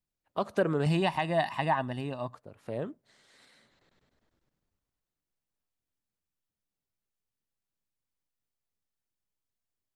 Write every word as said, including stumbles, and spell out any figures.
اكتر ما هي حاجه حاجه عمليه اكتر، فاهم؟